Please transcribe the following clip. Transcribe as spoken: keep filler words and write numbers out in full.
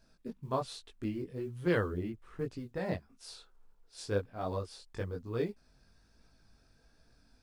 "It must be a very pretty dance," said Alice timidly.